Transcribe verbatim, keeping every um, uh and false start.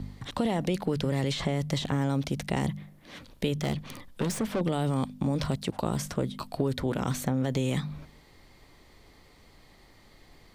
Korábbi kulturális helyettes államtitkár. Péter, összefoglalva mondhatjuk azt, hogy a kultúra a szenvedélye.